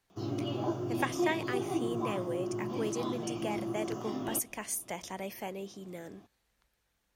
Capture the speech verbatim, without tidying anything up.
Efallai aeth hi'n newid ac wedyn mynd i gerdded o gwmpas y castell ar ei phen ei hunan.